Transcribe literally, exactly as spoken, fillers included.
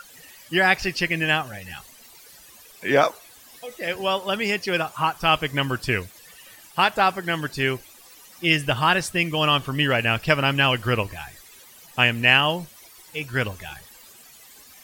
You're actually chickening out right now. Yep. Okay, well, let me hit you with a hot topic number two. Hot topic number two is the hottest thing going on for me right now. Kevin, I'm now a griddle guy. I am now a griddle guy.